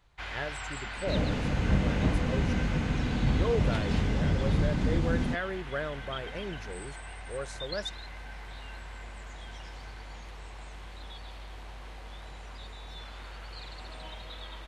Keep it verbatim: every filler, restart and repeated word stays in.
As to the cause of the planet's motion, the old idea was that they were carried round by angels or celestials.